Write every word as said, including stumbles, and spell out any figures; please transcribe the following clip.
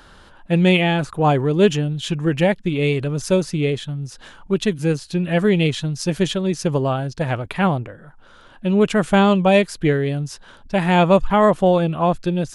and may ask why religion should reject the aid of associations which exist in every nation sufficiently civilized to have a calendar, and which are found by experience to have a powerful and often